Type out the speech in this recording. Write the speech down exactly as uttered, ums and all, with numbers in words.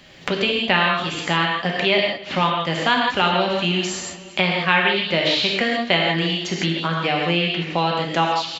Putting down his gun, appeared from the sunflower fields and hurried the shaken family to be on their way before the dogs